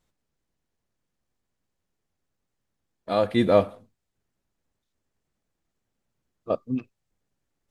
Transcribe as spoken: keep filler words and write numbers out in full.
اه اكيد اه. آه،